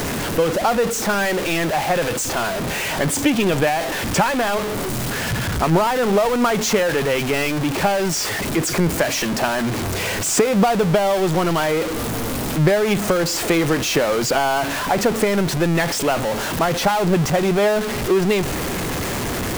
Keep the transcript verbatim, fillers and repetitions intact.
both of its time and ahead of its time. And speaking of that, time out. I'm riding low in my chair today, gang, because it's confession time. Saved by the Bell was one of my very first favorite shows. Uh, I took fandom to the next level. My childhood teddy bear, it was named